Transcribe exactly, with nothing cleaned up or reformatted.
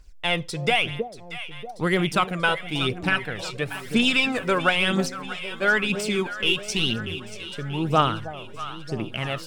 And today, we're going to be talking about the Packers defeating the Rams thirty-two eighteen to move on to the N F